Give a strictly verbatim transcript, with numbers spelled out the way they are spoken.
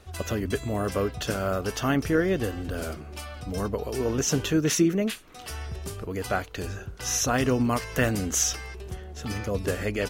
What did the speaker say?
I'll tell you a bit more about uh, the time period and uh, more about what we'll listen to this evening. But we'll get back to Saido Martens, something called the Hege